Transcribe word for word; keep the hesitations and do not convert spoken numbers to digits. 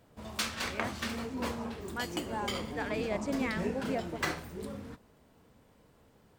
Mà chị bảo dạo này ở trên nhà không có việc.